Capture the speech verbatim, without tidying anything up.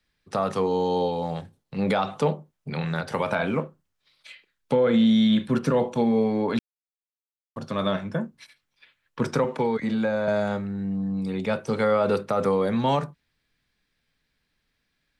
Ho adottato un gatto, un trovatello. Poi purtroppo, fortunatamente, purtroppo il, ehm, il gatto che avevo adottato è morto.